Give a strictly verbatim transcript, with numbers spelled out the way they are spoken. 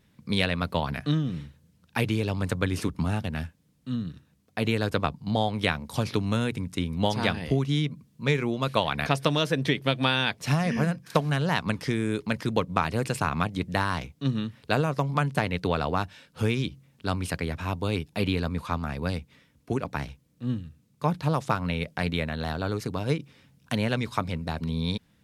มีอะไรมาก่อนอ่ะไอเดียเรามันจะบริสุทธิ์มากนะไอเดียเราจะแบบมองอย่างคอน sumer จริงๆมองอย่างผู้ที่ไม่รู้มาก่อนนะ customer centric มากๆใช่เพราะฉะนั้นตรงนั้นแหละมันคือมันคือบทบาทที่เราจะสามารถยึดได้แล้วเราต้องมั่นใจในตัวเราว่าเฮ้ยเรามีศักยภาพเว้ยไอเดียเรามีความหมายเว้ยพูดออกไปก็ถ้าเราฟังในไอเดียนั้นแล้วแล้วรู้สึกว่าเฮ้ยอันนี้เรามีความเห็นแบบนี้